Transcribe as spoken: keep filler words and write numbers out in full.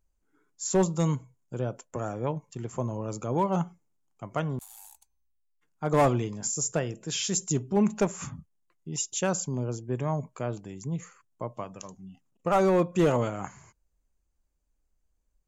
Создан ряд правил телефонного разговора компании. Оглавление состоит из шести пунктов, и сейчас мы разберем каждый из них поподробнее. Правило первое.